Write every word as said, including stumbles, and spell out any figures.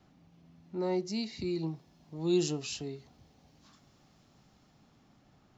найди фильм выживший